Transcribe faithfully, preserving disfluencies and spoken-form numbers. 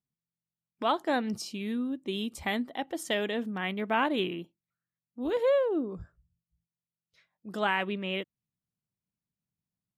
Welcome to the tenth episode of Mind Your Body. Woohoo! I'm glad we made it.